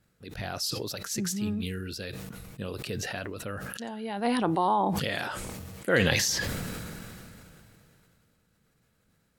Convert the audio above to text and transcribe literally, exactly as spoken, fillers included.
passed. So it was like sixteen mm-hmm. years that, you know, the kids had with her. Yeah, yeah, they had a ball. Yeah, very nice.